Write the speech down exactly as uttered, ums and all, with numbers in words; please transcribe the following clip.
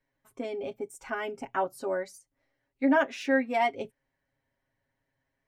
Often, if it's time to outsource, you're not sure yet if